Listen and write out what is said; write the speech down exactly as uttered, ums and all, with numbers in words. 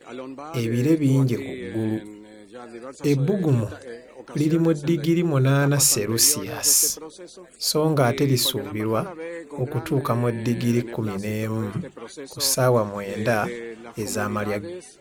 ebire bingi ku ggulu. Ebbugumu lirimu digiri munaana Celsius so ng'ate lisuubirwa okutuuka mu digiri kkumi n'emu ku ssaawa mwenda ez'amalya